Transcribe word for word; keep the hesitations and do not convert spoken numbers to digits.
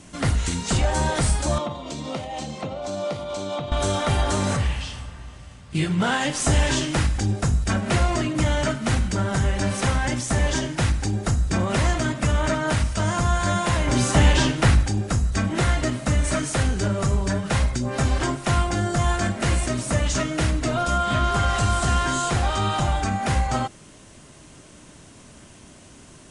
Just won't let go. You're my obsession. I'm going out of my mind. It's my obsession. What am I gonna find? Obsession. My defenses are low. How far will I let this obsession go?